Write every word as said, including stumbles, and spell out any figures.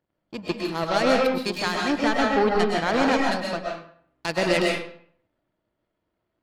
ये दिखावा या झूठी चाल में ज्यादा बोझ न चढ़ावे ना अपने ऊपर। अगर लड़के